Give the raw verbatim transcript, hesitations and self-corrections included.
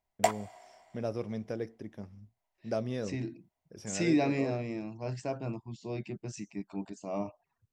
pero mera tormenta eléctrica. Da miedo. Sí, Escenario sí, de da miedo, da terror. miedo. Sabes que estaba pensando justo hoy que pues sí, que como que estaba